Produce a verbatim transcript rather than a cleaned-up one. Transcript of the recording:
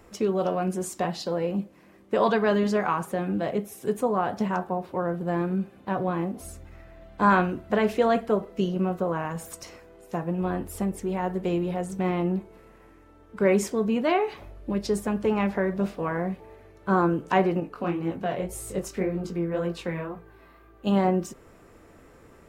two little ones especially. The older brothers are awesome, but it's it's a lot to have all four of them at once. Um, but I feel like the theme of the last seven months since we had the baby has been grace will be there, which is something I've heard before. Um, I didn't coin it, but it's it's proven to be really true. And